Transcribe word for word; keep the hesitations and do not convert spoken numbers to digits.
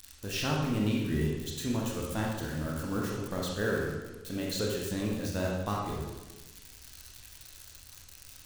The shopping inebriate is too much of a factor in our commercial prosperity to make such a thing as that popular.